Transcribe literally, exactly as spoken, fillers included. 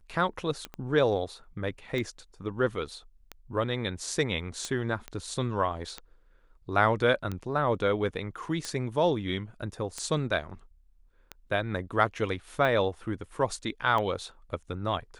Countless rills make haste to the rivers, running and singing soon after sunrise, louder and louder with increasing volume until sundown. Then they gradually fail through the frosty hours of the night.